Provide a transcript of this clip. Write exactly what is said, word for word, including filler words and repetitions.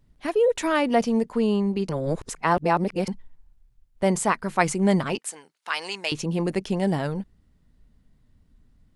Have you tried letting the queen be again, then sacrificing the knights and finally mating him with the king alone?